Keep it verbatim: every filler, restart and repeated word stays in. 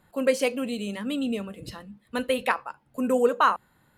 คุณไปเช็คดูดีๆนะไม่มีเมลมาถึงฉันมันตีกลับอ่ะคุณดูหรือเปล่า